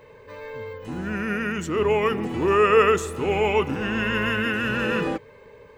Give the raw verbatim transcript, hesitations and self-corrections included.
Misero in questo dì